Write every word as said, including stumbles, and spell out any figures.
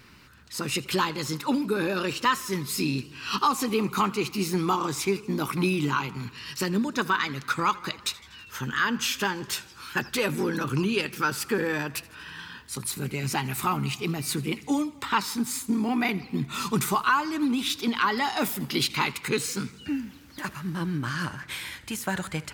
Solche Kleider sind ungehörig, das sind sie. Außerdem konnte ich diesen Morris Hilton noch nie leiden. Seine Mutter war eine Crockett. Von Anstand hat der wohl noch nie etwas gehört. Sonst würde er seine Frau nicht immer zu den unpassendsten Momenten und vor allem nicht in aller Öffentlichkeit küssen. Aber Mama, dies war doch der